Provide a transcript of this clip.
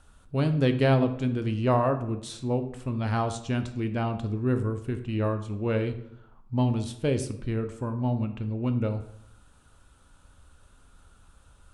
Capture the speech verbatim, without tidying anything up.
When they galloped into the yard, which sloped from the house gently down to the river fifty yards away, Mona's face appeared for a moment in the window.